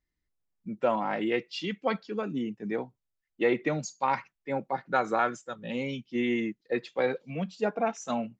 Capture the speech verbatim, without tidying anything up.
Então, aí é tipo aquilo ali, entendeu? E aí tem uns parques, tem o Parque das Aves também, que é tipo é um monte de atração.